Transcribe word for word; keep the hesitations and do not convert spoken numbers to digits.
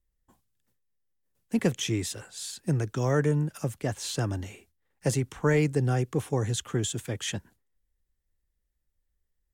Think of Jesus in the Garden of Gethsemane as he prayed the night before his crucifixion.